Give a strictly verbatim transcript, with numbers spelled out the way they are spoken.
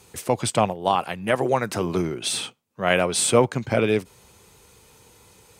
focused on a lot. I never wanted to lose, right? I was so competitive.